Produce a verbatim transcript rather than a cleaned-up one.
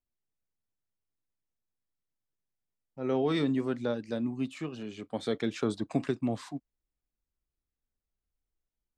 Alors oui, au niveau de la, de la nourriture, j'ai j'ai pensé à quelque chose de complètement fou.